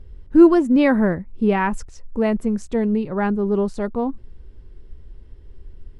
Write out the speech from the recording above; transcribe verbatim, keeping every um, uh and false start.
"Who was near her?" he asked, glancing sternly around the little circle.